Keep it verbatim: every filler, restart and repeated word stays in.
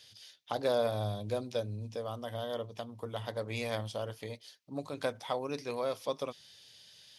حاجة جامدة إن أنت يبقى عندك عجلة بتعمل كل حاجة بيها مش عارف إيه، ممكن كانت اتحولت لهواية في فترة